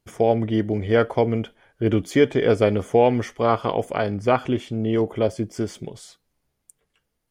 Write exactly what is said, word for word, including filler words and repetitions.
Formgebung herkommend, reduzierte er seine Formensprache auf einen sachlichen Neoklassizismus.